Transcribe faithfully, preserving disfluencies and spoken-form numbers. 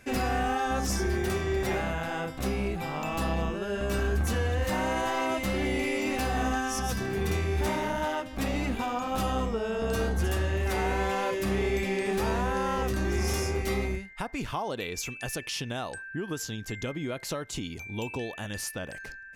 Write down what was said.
Happy, happy holiday. Happy, happy, happy holiday. Happy, happy. Happy holidays from Essex Chanel. You're listening to W X R T Local Anesthetic.